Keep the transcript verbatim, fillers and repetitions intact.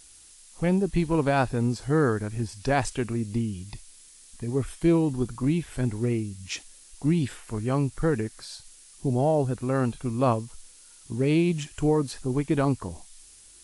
When the people of Athens heard of his dastardly deed, they were filled with grief and rage, grief for young Perdix, whom all had learned to love, rage towards the wicked uncle.